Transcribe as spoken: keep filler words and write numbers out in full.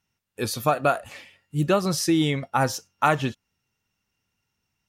It's the fact that he doesn't seem as agitated